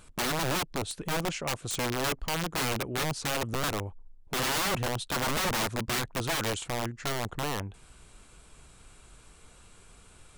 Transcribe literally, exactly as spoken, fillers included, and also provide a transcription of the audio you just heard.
Being helpless, the English officer lay upon the ground at one side of the meadow, where around him stood a number of the black deserters from withdrawing command.